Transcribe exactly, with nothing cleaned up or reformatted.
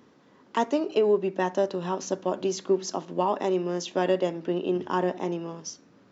I think it would be better to help support these groups of wild animals rather than bring in other animals